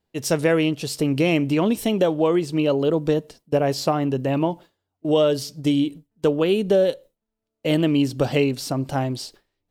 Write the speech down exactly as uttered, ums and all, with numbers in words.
it's a very interesting game. The only thing that worries me a little bit that I saw in the demo was the the way the enemies behave sometimes.